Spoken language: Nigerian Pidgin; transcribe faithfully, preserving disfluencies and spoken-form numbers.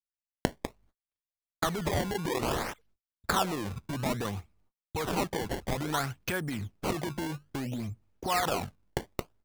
Abuja, Lagos, Kano, Ibadan, Port Harcourt, Kaduna, Kebbi, Sokoto, Ogun, Kwara.